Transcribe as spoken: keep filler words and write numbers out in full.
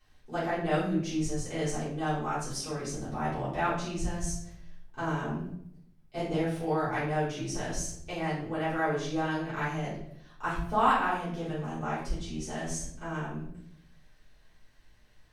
like I know who Jesus is. I know lots of stories in the Bible about Jesus. Um, and therefore I know Jesus. And whenever I was young, I had, I thought I had given my life to Jesus. Um,